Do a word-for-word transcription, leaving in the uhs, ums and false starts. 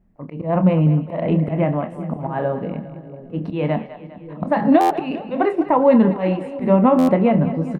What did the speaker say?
porque quedarme en, en Italia no es como algo que, que quiera. O sea, no, que me parece que está bueno el país, pero no hablo italiano, entonces